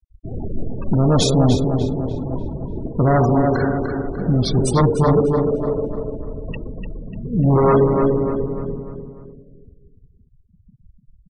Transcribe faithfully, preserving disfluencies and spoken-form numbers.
današnji praznik naše crkve je